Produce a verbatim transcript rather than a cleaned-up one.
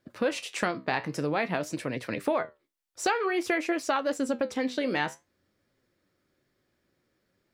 pushed Trump back into the White House in twenty twenty-four. Some researchers saw this as a potentially massive